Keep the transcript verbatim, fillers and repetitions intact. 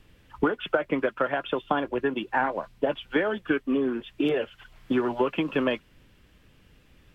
We're expecting that perhaps he'll sign it within the hour. That's very good news if you're looking to make